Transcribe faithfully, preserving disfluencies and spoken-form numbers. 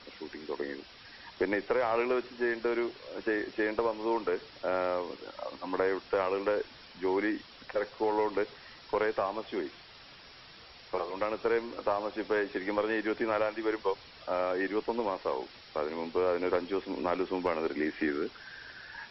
Shooting തുടങ്ങിയത്. പിന്നെ ഇത്ര ആളുകൾ വെച്ച് ചെയ്യേണ്ട ഒരു ചെയ്യേണ്ട വന്നതുകൊണ്ട് നമ്മുടെ ഇവിടുത്തെ ആളുകളുടെ ജോലി തിരക്കുള്ളതുകൊണ്ട് കുറെ താമസിച്ചു പോയി. അപ്പൊ അതുകൊണ്ടാണ് ഇത്രയും താമസിച്ചു. ഇപ്പൊ ശരിക്കും പറഞ്ഞ ഇരുപത്തിനാലാം തീയതി വരുമ്പോൾ ഇരുപത്തൊന്ന് മാസമാവും. അപ്പൊ അതിനു മുമ്പ് അതിനൊരു അഞ്ചു ദിവസം നാല് ദിവസം മുമ്പാണ് അത് റിലീസ് ചെയ്തത്.